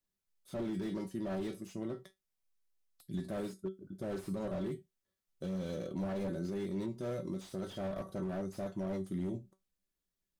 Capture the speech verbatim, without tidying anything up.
خلي دايما في معايير في شغلك اللي انت عايز انت عايز تدور عليه، آه، معينة، زي ان انت ما تشتغلش على اكتر من عدد ساعات معين في اليوم.